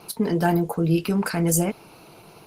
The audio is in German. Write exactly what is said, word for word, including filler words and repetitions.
in deinem Kollegium keine Selbst